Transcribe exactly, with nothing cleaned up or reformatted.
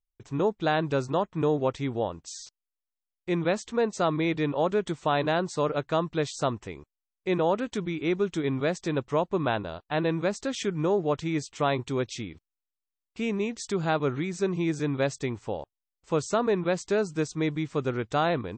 No plan does not know what he wants. Investments are made in order to finance or accomplish something. In order to be able to invest in a proper manner, an investor should know what he is trying to achieve. He needs to have a reason he is investing for. For some investors, this may be for the retirement,